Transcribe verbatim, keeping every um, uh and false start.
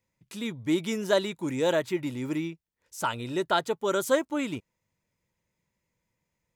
इतली बेगीन जाली कुरियराची डिलिव्हरी. सांगिल्लें ताचे परसय पयलीं.